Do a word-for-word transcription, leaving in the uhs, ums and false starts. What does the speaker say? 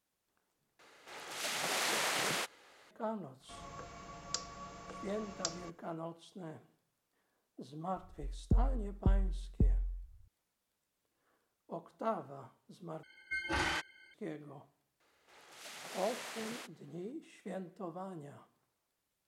Wielkanoc, święta wielkanocne, zmartwychwstanie Pańskie, oktawa zmartwychwstania, osiem dni świętowania.